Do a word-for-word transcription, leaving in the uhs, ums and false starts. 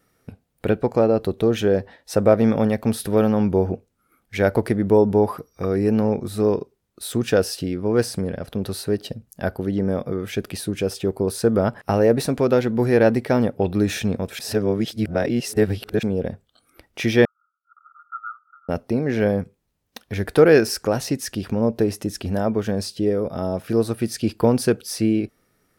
Predpokladá to to, že sa bavíme o nejakom stvorenom Bohu. Že ako keby bol Boh jednou zo súčastí vo vesmíre a v tomto svete. Ako vidíme všetky súčasti okolo seba. Ale ja by som povedal, že Boh je radikálne odlišný od všetkých v vesmíre. Čiže nad tým, že, že ktoré z klasických monoteistických náboženstiev a filozofických koncepcií